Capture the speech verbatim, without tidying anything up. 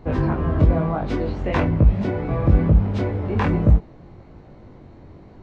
I can't want to go and watch this thing. This is